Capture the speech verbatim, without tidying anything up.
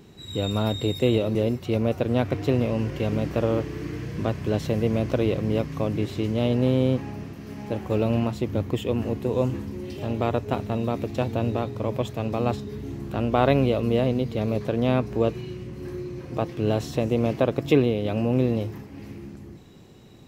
Yamaha D T ya Om ya. Ini diameternya kecil nih Om, diameter empat belas sentimeter ya Om ya. Kondisinya ini tergolong masih bagus Om, utuh Om, tanpa retak, tanpa pecah, tanpa keropos, tanpa las, tanpa ring ya Om ya. Ini diameternya buat empat belas sentimeter kecil ya, yang mungil nih.